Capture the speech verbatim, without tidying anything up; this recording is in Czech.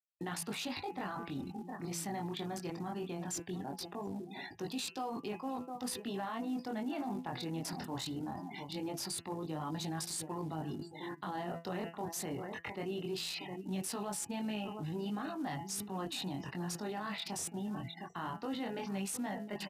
Nás to všechny trápí, když se nemůžeme s dětma vidět a zpívat spolu. Totiž to, jako to zpívání, to není jenom tak, že něco tvoříme, že něco spolu děláme, že nás to spolu baví, ale to je pocit, který, když něco vlastně my vnímáme společně, tak nás to dělá šťastnými. A to, že my nejsme teď